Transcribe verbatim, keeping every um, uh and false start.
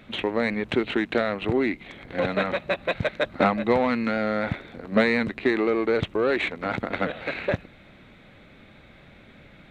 Pennsylvania two or three times a week, and uh, I'm going, uh, it may indicate a little desperation.